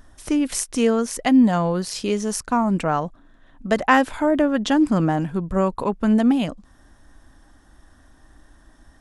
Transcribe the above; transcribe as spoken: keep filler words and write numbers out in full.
Thief steals and knows he is a scoundrel, but I've heard of a gentleman who broke open the mail.